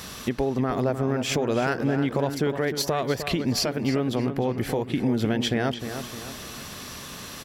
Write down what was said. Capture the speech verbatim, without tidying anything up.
You bowled them out eleven runs short of that, and then you got off to a great start with Keaton, seventy runs on the board before Keaton was eventually out.